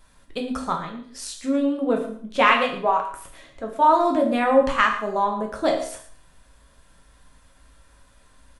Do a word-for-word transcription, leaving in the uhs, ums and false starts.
incline, strewn with jagged rocks, to follow the narrow path along the cliffs.